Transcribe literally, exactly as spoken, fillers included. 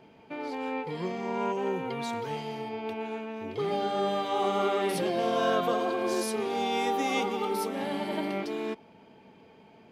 Rose red, will never see thee wed.